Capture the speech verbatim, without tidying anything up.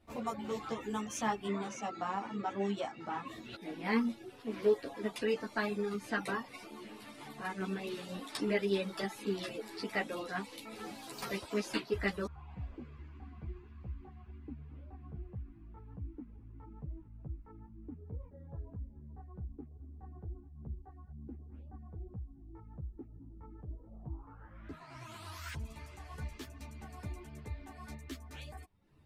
Ako magluto ng saging na saba, maruya ba? Ayan, magluto, nagprito tayo ng saba para may merienda si Chikadora. Request si Chikadora.